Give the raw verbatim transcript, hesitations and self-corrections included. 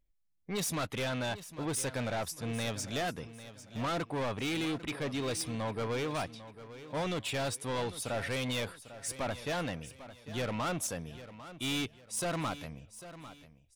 Несмотря на высоконравственные взгляды, Марку Аврелию приходилось много воевать. Он участвовал в сражениях с парфянами, германцами и сарматами.